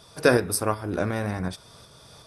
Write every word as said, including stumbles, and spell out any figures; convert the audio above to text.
اجتهد بصراحة للأمانة يعني عشان